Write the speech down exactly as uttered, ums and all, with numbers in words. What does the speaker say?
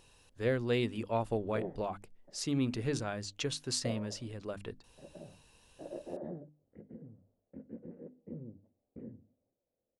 There lay the awful white block, seeming to his eyes just the same as he had left it.